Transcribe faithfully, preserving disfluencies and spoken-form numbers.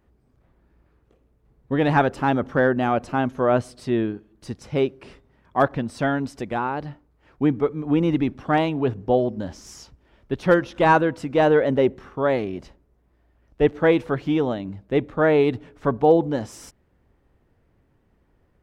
We're going to have a time of prayer now, a time for us to, to take our concerns to God. We, we need to be praying with boldness. The church gathered together and they prayed. They prayed for healing. They prayed for boldness.